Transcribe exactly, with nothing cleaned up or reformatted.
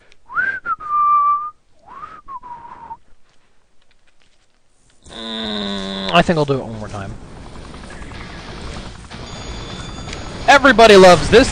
Mm, I think I'll do it one more time. Everybody loves this